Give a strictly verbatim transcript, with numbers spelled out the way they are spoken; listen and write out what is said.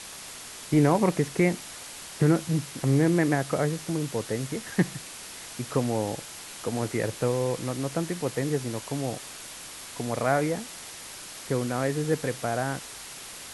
Sí, no, porque es que yo no, a mí me, me, me da co- a veces como impotencia y como, como cierto, no, no tanto impotencia, sino como, como rabia, que uno a veces se prepara.